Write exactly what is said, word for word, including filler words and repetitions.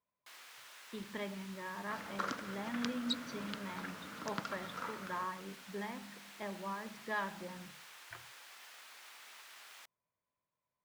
Il premio in gara è l'Henley Chain Man, offerto dai Black and White Guardian.